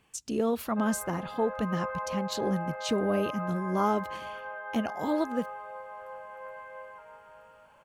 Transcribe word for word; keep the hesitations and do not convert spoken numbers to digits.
steal from us that hope and that potential and the joy and the love and all of the